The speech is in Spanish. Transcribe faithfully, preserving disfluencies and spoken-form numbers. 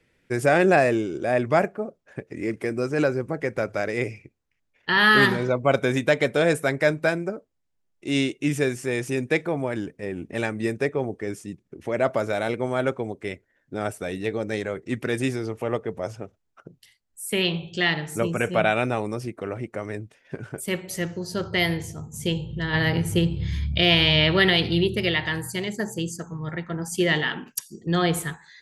¿Ustedes saben la del, la del barco? Y el que no se la sepa que tataré. Uy, no, Ah, esa partecita que todos están cantando y, y se, se siente como el, el, el ambiente como que si fuera a pasar algo malo, como que no, hasta ahí llegó Nairobi. Y preciso, eso fue lo que pasó. sí, claro, Lo sí, sí. prepararon a uno psicológicamente. Se, se puso tenso, sí, la verdad que sí. Eh, bueno, y, y viste que la canción esa se hizo como reconocida, la, no esa,